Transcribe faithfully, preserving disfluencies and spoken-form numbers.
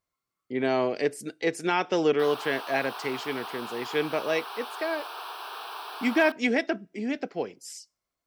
You know, it's it's not the literal tra- adaptation or translation, but like it's got you got you hit the you hit the points.